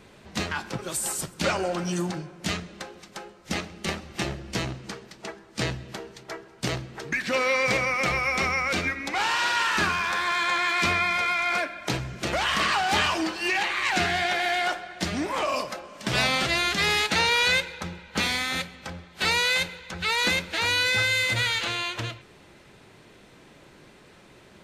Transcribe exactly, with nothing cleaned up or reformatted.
I put a spell on you. Because you're mine. Oh, yeah. Whoa.